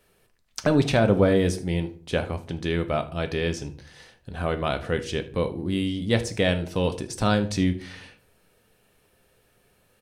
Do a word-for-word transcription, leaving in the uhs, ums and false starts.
And we chatted away, as me and Jack often do, about ideas and, and how we might approach it. But we yet again thought it's time to